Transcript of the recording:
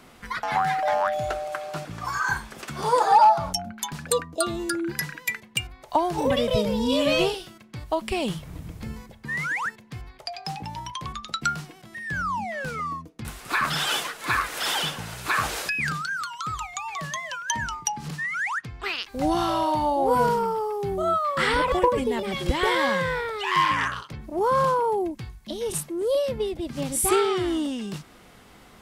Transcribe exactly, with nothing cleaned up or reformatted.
¿Hombre de nieve? Ok. ¡Wow! wow. ¡Árbol de Navidad! Yeah. ¡Wow! ¡Es nieve de verdad! ¡Sí!